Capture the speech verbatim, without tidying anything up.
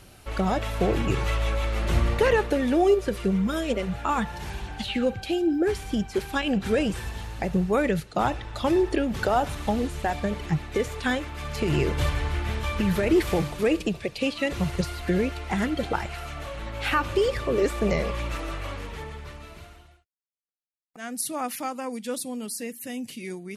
God for you. Gird up the loins of your mind and heart as you obtain mercy to find grace by the word of God coming through God's own servant at this time to you. Be ready for great impartation of the Spirit and life. Happy listening. And so, our Father, we just want to say thank you. We